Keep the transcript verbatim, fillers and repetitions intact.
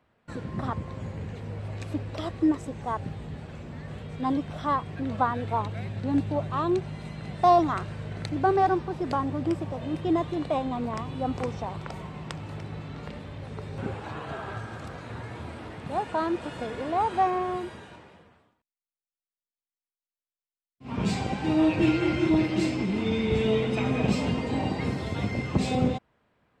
Sikat, sikat na sikat, nalikha ni Van Gogh. Yun po ang tenga. Diba meron po si Van Gogh yung sikat, yung kinat yung tenga niya, yan po siya. Welcome to K eleven.